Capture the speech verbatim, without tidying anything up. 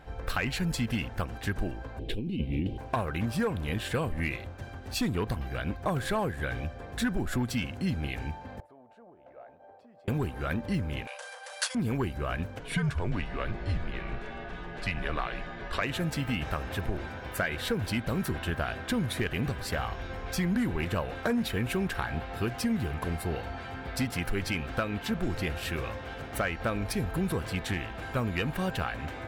台山基地党支部成立于二零一二年十二月，现有党员二十二人，支部书记一名，组织委员、纪检委员一名，青年委员、宣传委员一名。近年来，台山基地党支部在上级党组织的正确领导下，尽力围绕安全生产和经营工作，积极推进党支部建设，在党建工作机制、党员发展、